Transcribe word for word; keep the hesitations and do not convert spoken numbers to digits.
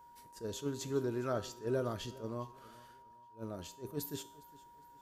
cioè, solo il ciclo della nascita e la nascita, no? La nascita. E queste